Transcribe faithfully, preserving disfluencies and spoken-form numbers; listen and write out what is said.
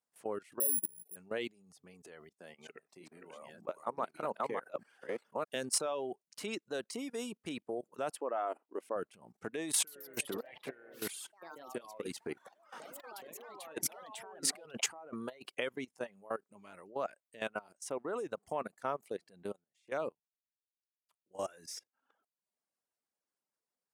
for its ratings, and ratings means everything sure. in the T V world. Yeah, but I'm like, I don't I'm care. Like, and so t- the T V people, that's what I refer to them: producers, directors, all these people. It's going to try to make everything work no matter what. And uh, so, really, the point of conflict in doing the show was